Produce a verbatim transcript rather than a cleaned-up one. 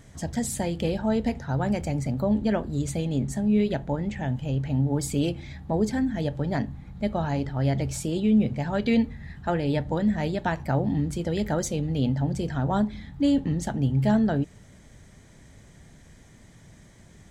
十七世紀開闢台灣嘅鄭成功，一六二四年生於日本長崎平戶市，母親係日本人，呢個係台日歷史淵源嘅開端。後嚟日本喺一八九五至到一九四五年統治台灣，呢五十年間累